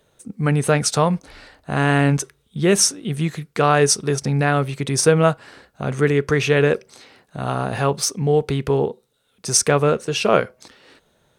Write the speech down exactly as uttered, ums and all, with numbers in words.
Many thanks, Tom. And yes, if you could, guys listening now, if you could do similar, I'd really appreciate it. Uh, it helps more people discover the show.